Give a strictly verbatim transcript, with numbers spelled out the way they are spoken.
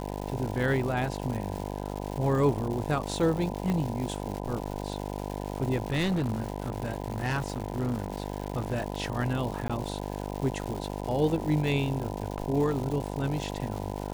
to the very last man, moreover without serving any useful purpose. For the abandonment of that mass of ruins, of that charnel house, which was all that remained of the poor little Flemish town,